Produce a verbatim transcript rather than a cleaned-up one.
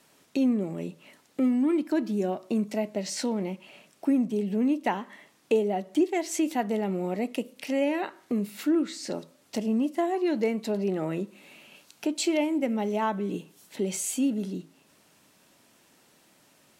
in noi, un unico Dio in tre persone, quindi l'unità e la diversità dell'amore che crea un flusso trinitario dentro di noi, che ci rende malleabili, flessibili.